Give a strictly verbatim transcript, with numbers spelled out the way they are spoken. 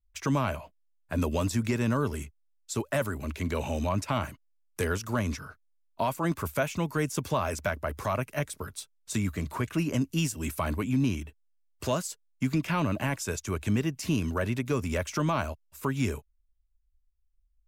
extra mile, and the ones who get in early so everyone can go home on time. There's Grainger, offering professional-grade supplies backed by product experts so you can quickly and easily find what you need. Plus, you can count on access to a committed team ready to go the extra mile for you.